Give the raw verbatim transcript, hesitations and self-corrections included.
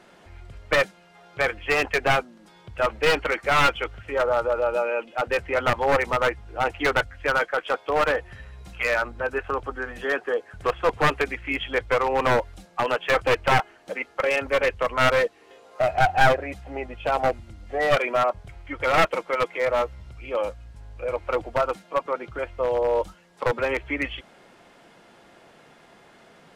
per, per gente da, da dentro il calcio, sia da, da, da, da addetti ai lavori, ma da, anch'io da, sia da calciatore che adesso dopo dirigente, lo so quanto è difficile per uno a una certa età riprendere e tornare ai ritmi, diciamo, veri, ma più che altro quello che era, io ero preoccupato proprio di questo problemi fisici